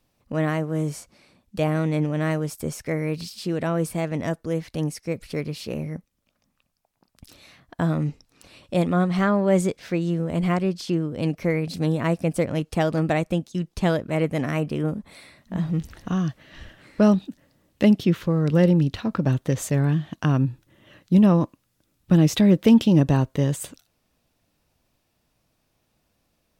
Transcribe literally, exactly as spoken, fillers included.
when I was down and when I was discouraged. She would always have an uplifting scripture to share. Um, and Mom, how was it for you? And how did you encourage me? I can certainly tell them, but I think you tell it better than I do. Um, ah, well, thank you for letting me talk about this, Sarah. Um, you know, when I started thinking about this,